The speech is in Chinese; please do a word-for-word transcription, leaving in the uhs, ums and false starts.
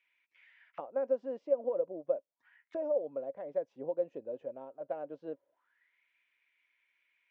好，那这是现货的部分。最后我们来看一下期货跟选择权啦、啊，那当然就是